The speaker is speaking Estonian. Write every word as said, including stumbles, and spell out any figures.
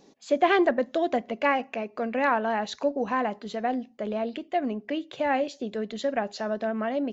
See tähendab, et toodete käekäik on reaalajas kogu hääletuse vältel jälgitav ning kõik hea Eesti toidusõbrad saavad oma lemmik